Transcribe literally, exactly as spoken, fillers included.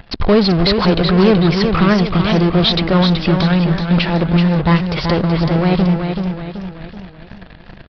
Poison was quite agreeably surprised that Hetty wished to go and see Dinah and try to bring her back to stay over the wedding.